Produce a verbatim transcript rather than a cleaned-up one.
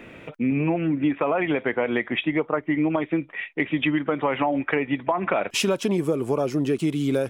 Nu, din salariile pe care le câștigă, practic nu mai sunt exigibili pentru a-și lua un credit bancar. Și la ce nivel vor ajunge chiriile?